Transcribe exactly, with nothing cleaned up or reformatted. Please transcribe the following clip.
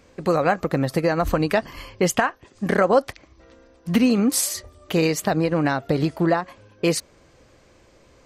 que puedo hablar porque me estoy quedando afónica, está Robot Dreams, que es también una película es